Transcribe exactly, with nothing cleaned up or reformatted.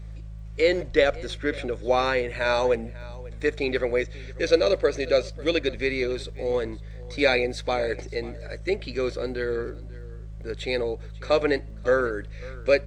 in-depth description of why and how and fifteen different ways. There's another person who does really good videos on T I Inspired, and I think he goes under the channel Covenant Bird. But